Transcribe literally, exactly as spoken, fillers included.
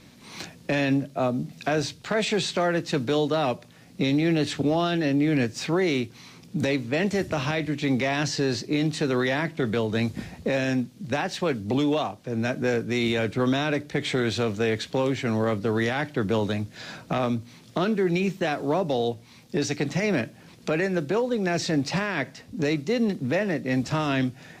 And um, as pressure started to build up in units one and unit three, they vented the hydrogen gases into the reactor building, and that's what blew up. And that the, the uh, dramatic pictures of the explosion were of the reactor building. Um, underneath that rubble is a containment. But in the building that's intact, they didn't vent it in time,